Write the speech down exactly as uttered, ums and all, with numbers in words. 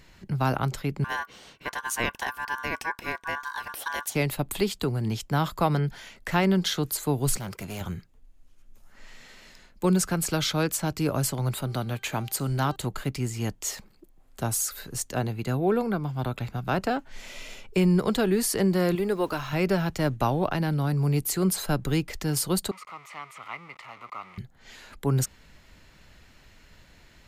Wahl antreten will. Er würde ihren finanziellen Verpflichtungen nicht nachkommen, keinen Schutz vor Russland gewähren. Bundeskanzler Scholz hat die Äußerungen von Donald Trump zur NATO kritisiert. Das ist eine Wiederholung, da machen wir doch gleich mal weiter. In Unterlüß in der Lüneburger Heide hat der Bau einer neuen Munitionsfabrik des Rüstungskonzerns Rheinmetall begonnen. Bundes